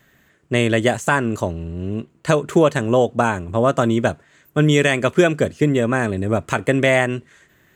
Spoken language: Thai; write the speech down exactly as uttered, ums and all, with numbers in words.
ในระยะสั้นของทั่วทั้งโลกบ้างเพราะว่าตอนนี้แบบมันมีแรงกระเพื่อมเกิดขึ้นเยอะมากเลยนะแบบผัดกันแบน